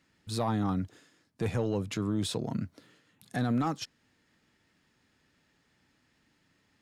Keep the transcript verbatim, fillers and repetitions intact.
Zion, the hill of Jerusalem. And I'm not sure